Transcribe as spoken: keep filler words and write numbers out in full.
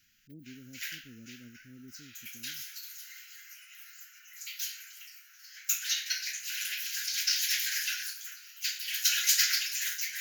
No, do they have supper ready by the time we finish the job?